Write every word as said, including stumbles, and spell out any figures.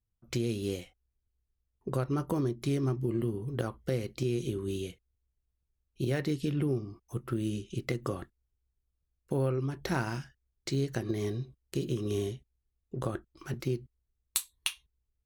tye iye. Got ma kome tye ma bulu dok pe tye i wiye. Yadi ki lum otwi ite got. Pol matar tye ka nen ki inge got madit.